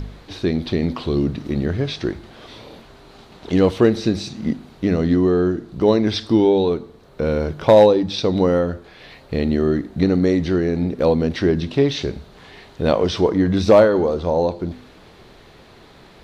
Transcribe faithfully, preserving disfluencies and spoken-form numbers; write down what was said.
thing to include in your history. You know, for instance, you, you know, you were going to school, uh, college somewhere, and you were going to major in elementary education. And that was what your desire was all up in